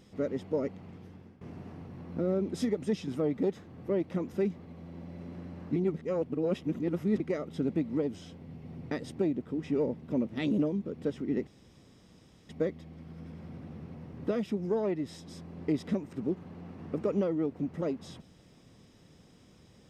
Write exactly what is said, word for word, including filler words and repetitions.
about this bike. Um, the seat position is very good, very comfy. You get out to the big revs at speed, of course, you're kind of hanging on, but that's what you'd expect. The actual ride is is comfortable. I've got no real complaints.